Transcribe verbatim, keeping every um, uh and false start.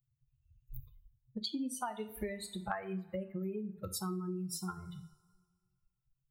But he decided first to buy his bakery and put some money aside.